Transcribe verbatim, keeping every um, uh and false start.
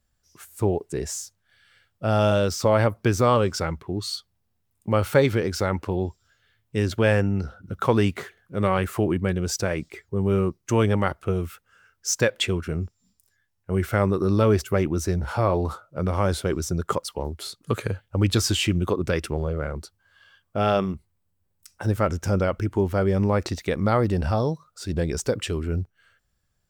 thought this. Uh, so I have bizarre examples. My favorite example is when a colleague and I thought we'd made a mistake when we were drawing a map of stepchildren, and we found that the lowest rate was in Hull and the highest rate was in the Cotswolds. Okay. And we just assumed we got the data all the way around. Um, and in fact, it turned out people were very unlikely to get married in Hull, so you don't get stepchildren.